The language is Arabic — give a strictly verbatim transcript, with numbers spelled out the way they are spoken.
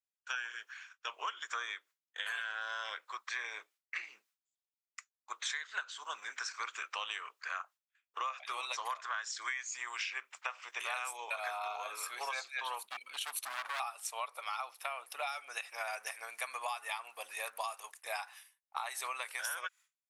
طيب، طب قول لي طيب. آه كنت كنت شايف لك صورة ان انت سافرت ايطاليا وبتاع، رحت بقول لك واتصورت مع السويسي وشربت تفة يا القهوة واكلت اسطى قرص سويسرا التراب. شفت شفت مره اتصورت معاه وبتاع، قلت له يا عم ده احنا ده احنا من جنب بعض يا عم، بلديات بعض وبتاع. عايز اقول لك يا اسطى، انا